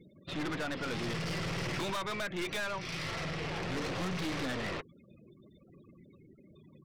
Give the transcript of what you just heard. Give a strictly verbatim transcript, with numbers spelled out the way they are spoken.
Seat बचाने पे लगी है। क्यों बाबे मैं ठीक कह रहा हूँ? बिल्कुल ठीक कह रहे हैं।